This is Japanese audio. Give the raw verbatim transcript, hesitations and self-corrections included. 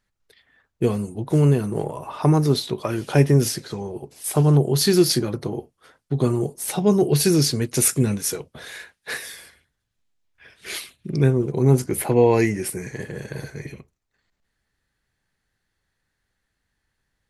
いや、あの、僕もね、あの、はま寿司とか、ああいう回転寿司行くと、サバの押し寿司があると、僕あの、サバの押し寿司めっちゃ好きなんですよ。なので、同じくサバはいいですね。